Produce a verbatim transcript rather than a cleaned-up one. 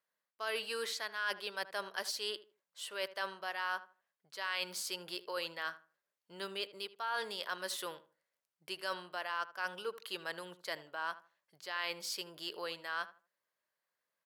ꯄꯔꯌꯨꯁꯥꯅꯥꯒꯤ ꯃꯇꯝ ꯑꯁꯤ ꯁ꯭ꯋꯦꯇꯝꯕꯔꯥ ꯖꯥꯏꯟꯁꯤꯡꯒꯤ ꯑꯣꯏꯅ ꯅꯨꯃꯤꯠ ꯅꯤꯄꯥꯜꯅꯤ ꯑꯃꯁꯨꯡ ꯗꯤꯒꯝꯕꯔꯥ ꯀꯥꯡꯂꯨꯞꯀꯤ ꯃꯅꯨꯡ ꯆꯟꯕ ꯖꯥꯏꯟꯁꯤꯡꯒꯤ ꯑꯣꯏꯅ